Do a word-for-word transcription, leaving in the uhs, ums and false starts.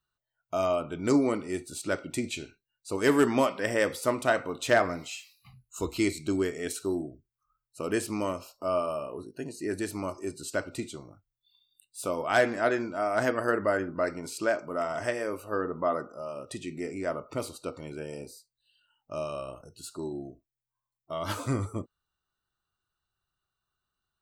Uh, the new one is the Slap the Teacher. So every month they have some type of challenge for kids to do it at school. So this month, uh, I think it's, this month is the Slap the Teacher one. So I, I didn't, uh, I haven't heard about anybody getting slapped, but I have heard about a uh, teacher get, he got a pencil stuck in his ass, uh, at the school. Uh,